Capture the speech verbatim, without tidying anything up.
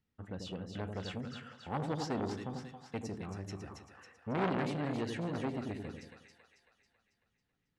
L'inflation, l'inflation, renforcer le franc, et cetera, et cetera. Mais les nationalisations avaient été faites.